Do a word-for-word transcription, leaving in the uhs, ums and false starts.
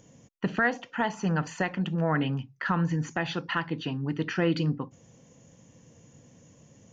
The first pressing of Second Morning comes in special packaging with a trading book.